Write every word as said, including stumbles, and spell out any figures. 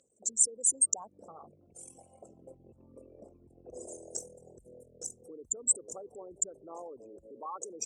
g services dot com. When it comes to pipeline technology, the Bakken is